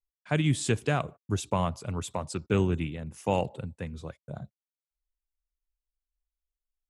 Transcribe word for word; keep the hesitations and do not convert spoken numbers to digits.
how do you sift out response and responsibility and fault and things like that?